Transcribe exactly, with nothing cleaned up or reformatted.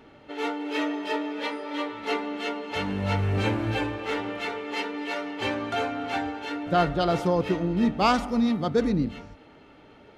در جلسات عمومی بحث کنیم و ببینیم